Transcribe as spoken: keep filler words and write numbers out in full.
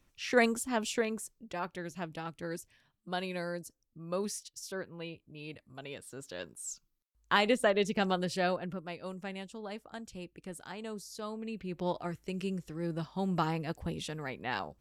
Shrinks have shrinks. Doctors have doctors. Money nerds most certainly need money assistance. I decided to come on the show and put my own financial life on tape because I know so many people are thinking through the home buying equation right now.